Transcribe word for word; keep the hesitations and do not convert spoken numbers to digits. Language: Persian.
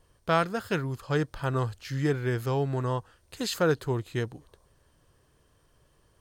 بردخ رودهای پناهجویی رضا و مونا کشور ترکیه بود.